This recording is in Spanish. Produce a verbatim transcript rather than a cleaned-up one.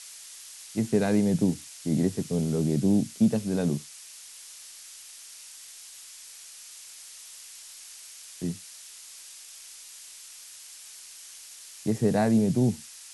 ¿Qué será, dime tú, que crece con lo que tú quitas de la luz? Sí. ¿Qué será, dime tú?